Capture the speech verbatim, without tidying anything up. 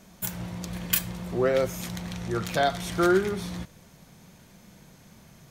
with your cap screws.